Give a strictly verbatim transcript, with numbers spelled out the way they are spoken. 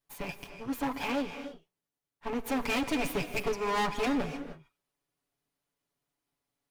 sick. It was okay. And it's okay to be sick because we're all human.